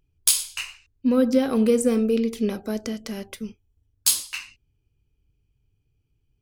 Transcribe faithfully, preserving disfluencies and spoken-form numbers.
Moja ongeza mbili tunapata tatu.